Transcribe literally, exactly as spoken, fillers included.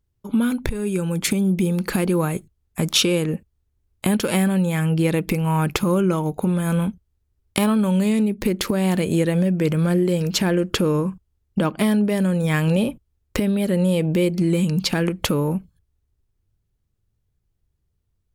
Jok man pe oyomo cwiny bim kadiwa acel, ento en oniang gire pi ngoo to oloko kumeno. En onong'eyo ni pe twere ire me bedo maleng calo to, dok en ben oniang ni pe mire ni ebed leng calo to.